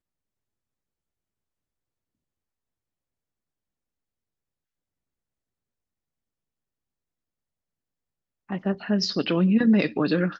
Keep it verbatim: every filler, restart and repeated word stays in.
还在探索中，因为美国就是